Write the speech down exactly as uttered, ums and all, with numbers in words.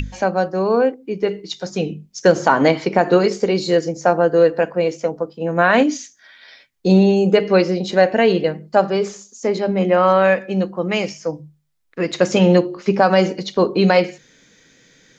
Salvador e, de, tipo assim, descansar, né? Ficar dois, três dias em Salvador para conhecer um pouquinho mais. E depois a gente vai para a ilha. Talvez seja melhor ir no começo, tipo assim, no, ficar mais, tipo, ir mais